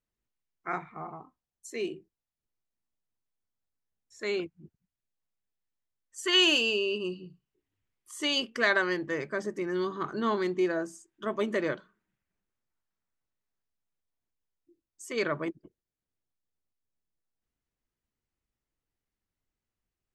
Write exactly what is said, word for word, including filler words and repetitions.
Ajá. Sí, sí. Sí. Sí, claramente. Calcetines mojados. No, mentiras. Ropa interior. Sí, ropa interior.